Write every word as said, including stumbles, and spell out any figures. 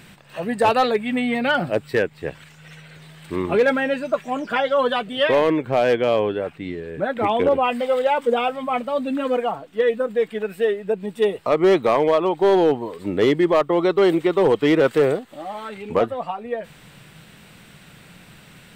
अभी ज्यादा लगी नहीं है ना। अच्छा अच्छा, अगले महीने से तो कौन खाएगा हो जाती है। कौन खाएगा हो जाती है। मैं गांव में बांटने के बजाय बाजार में बांटता हूँ दुनिया भर का। ये इधर देख, इधर से इधर नीचे। अब ये गांव वालों को नहीं भी बांटोगे तो इनके तो होते ही रहते हैं। हाँ, इनका तो हाल ही है।